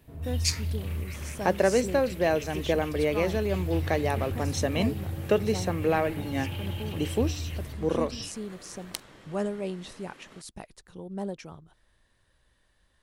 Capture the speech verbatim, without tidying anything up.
A través dels vels amb què l'embriaguesa li embolcallava el pensament, tot li semblava llunyà, difús, borrós.